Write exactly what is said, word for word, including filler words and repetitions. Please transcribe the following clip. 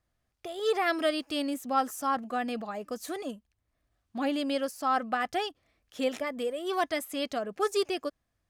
निकै राम्ररी tennis ball serve गर्ने भएको छु नि। मैले मेरो सर्भबाटै खेलका धेरैवटा सेटहरू पो जितेको।